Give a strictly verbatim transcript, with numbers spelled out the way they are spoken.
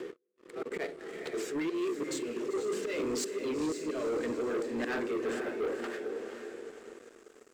Okay. Three most important things you need to know in order to navigate the front door.